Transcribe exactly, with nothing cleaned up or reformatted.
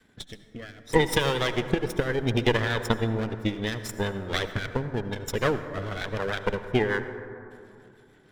Yeah, and so like it could have started and he could have had something he wanted to do next, then life happened, and then it's like, oh, uh, I gotta wrap it up here.